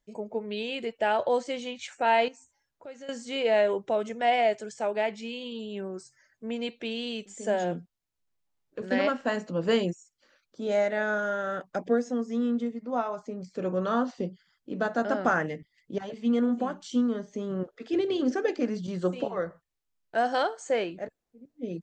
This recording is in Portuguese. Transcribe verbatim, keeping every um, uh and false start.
com comida e tal, ou se a gente faz coisas de é, o pão de metro, salgadinhos, mini pizza, Entendi. Eu fui numa né? festa uma vez que era a porçãozinha individual, assim, de estrogonofe e batata Ah, palha. E aí vinha num sim, potinho, assim, pequenininho, sabe aqueles de sim. isopor? Aham, sei. Era daquele jeito.